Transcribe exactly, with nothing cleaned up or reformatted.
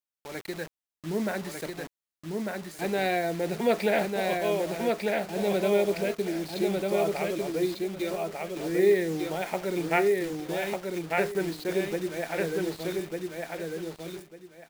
ولا كده. المهم عندي السقوط المهم عندي السقوط انا ما دام طلعت انا ما دام طلعت انا ما دام طلعت من انا ما دام طلعت من الشنجي رقعت عمل ايه ومعايا حجر البحث ومعايا حجر البحث. انا مش شاغل بالي باي حاجه انا مش شاغل بالي باي حاجه ثانيه خالص.